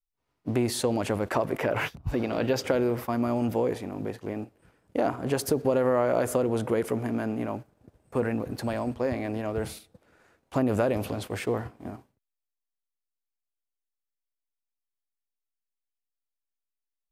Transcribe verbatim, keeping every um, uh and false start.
be so much of a copycat or something, you know. I just tried to find my own voice, you know, basically. And yeah, I just took whatever I, I thought it was great from him and, you know, put it in, into my own playing. And, you know, there's plenty of that influence for sure, you know.